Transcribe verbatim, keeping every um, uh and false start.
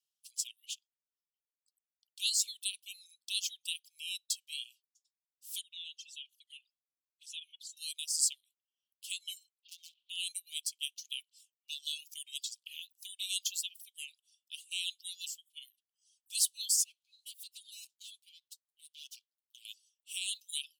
consideration. Does your decking, does your deck need to be thirty inches off the ground? Is that absolutely necessary? Can you find a way to get your deck below thirty inches, at thirty inches off the ground? A handrail is required. This will significantly impact your budget. Okay? Handrail